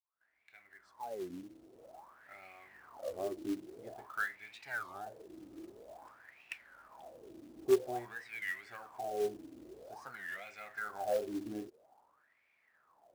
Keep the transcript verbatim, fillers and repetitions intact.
kind of explain um, how to get the correct digitizer. Hopefully this video was helpful to some of you guys out there in the holidays.